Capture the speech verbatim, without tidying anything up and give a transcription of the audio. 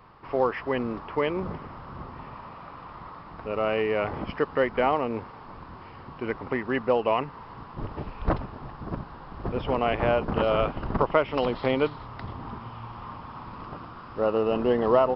four Schwinn twin that I uh, stripped right down and did a complete rebuild on. This one I had uh, professionally painted rather than doing a rattle